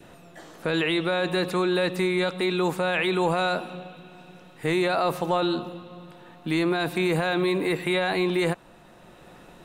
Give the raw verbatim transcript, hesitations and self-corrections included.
فالعبادة التي يقل فاعلها هي أفضل لما فيها من إحياء لها